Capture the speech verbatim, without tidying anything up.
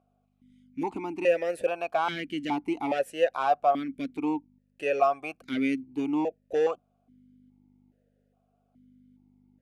मुख्यमंत्री हेमंत सोरेन ने कहा है कि जाति आवासीय आय प्रमाण पत्रों के लंबित आवेदनों को